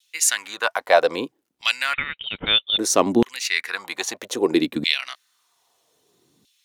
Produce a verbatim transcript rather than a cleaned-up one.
സംഗീത academy Mannar ഒരു സമ്പൂർണ്ണ ശേഖരം വികസിപ്പിച്ചുകൊണ്ടിരിക്കുകയാണ്.